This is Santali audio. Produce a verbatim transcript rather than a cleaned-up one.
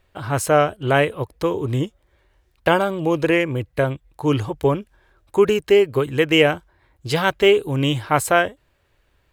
ᱦᱟᱥᱟ ᱞᱟᱭ ᱚᱠᱛᱚ ᱩᱱᱤ ᱴᱟᱲᱟᱝ ᱢᱩᱫᱽᱨᱮ ᱢᱤᱫᱴᱟᱝ ᱠᱩᱞ ᱦᱚᱯᱚᱱ ᱠᱩᱰᱤᱛᱮᱭ ᱜᱚᱡ ᱞᱮᱫᱮᱭᱟ, ᱡᱟᱦᱟᱸᱛᱮ ᱩᱱᱤ ᱦᱟᱥᱟᱭ